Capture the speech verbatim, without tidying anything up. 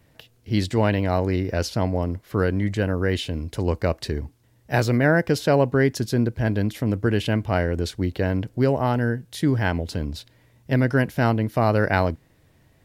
He's joining Ali as someone for a new generation to look up to. As America celebrates its independence from the British Empire this weekend, we'll honor two Hamiltons. Immigrant founding father Alec